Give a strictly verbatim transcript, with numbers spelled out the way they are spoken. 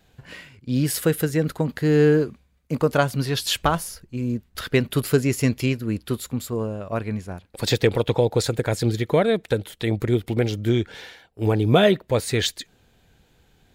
E isso foi fazendo com que encontrássemos este espaço e de repente tudo fazia sentido e tudo se começou a organizar. Vocês têm um protocolo com a Santa Casa de Misericórdia, portanto tem um período pelo menos de um ano e meio, que pode ser